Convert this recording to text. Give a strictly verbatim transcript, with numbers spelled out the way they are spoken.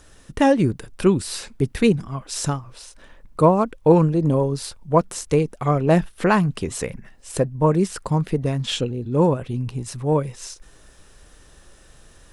Tell you the truth, between ourselves, God only knows what state our left flank is in, said Boris confidentially, lowering his voice.